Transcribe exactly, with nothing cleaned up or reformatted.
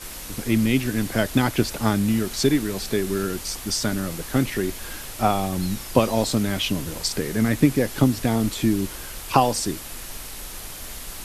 a major impact, not just on New York City real estate, where it's the center of the country, um, but also national real estate. And I think that comes down to policy.